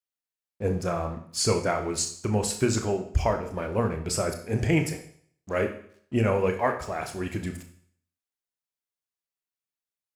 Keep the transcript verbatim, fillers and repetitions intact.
And um, so that was the most physical part of my learning besides in painting, right? You know, like art class where you could do